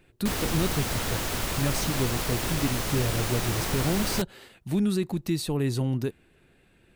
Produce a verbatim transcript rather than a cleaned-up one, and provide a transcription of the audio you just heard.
toute notre équipe. Merci de votre fidélité à la Voix de l'Espérance. Vous nous écoutez sur les ondes